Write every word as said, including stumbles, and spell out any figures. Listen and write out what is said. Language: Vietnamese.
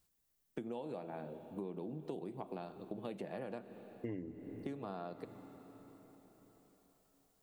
tương đối gọi là vừa đủ tuổi hoặc là cũng hơi trễ rồi đó. Ừ. Chứ mà